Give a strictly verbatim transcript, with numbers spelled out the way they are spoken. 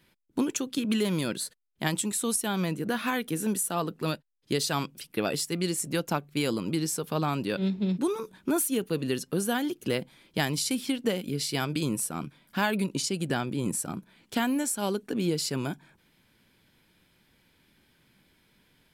Bunu çok iyi bilemiyoruz. Yani çünkü sosyal medyada herkesin bir sağlıklı yaşam fikri var. İşte birisi diyor takviye alın, birisi falan diyor. Hı hı. Bunu nasıl yapabiliriz? Özellikle yani şehirde yaşayan bir insan, her gün işe giden bir insan kendine sağlıklı bir yaşamı